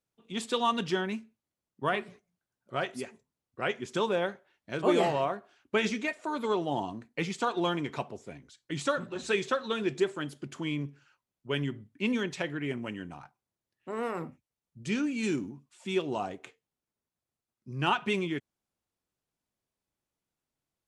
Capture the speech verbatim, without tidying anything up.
you're still on the journey, right? Right? Yeah. Right? You're still there, as we oh, yeah. all are. But as you get further along, as you start learning a couple things, you start, let's say you start learning the difference between when you're in your integrity and when you're not. Mm. Do you feel like not being in your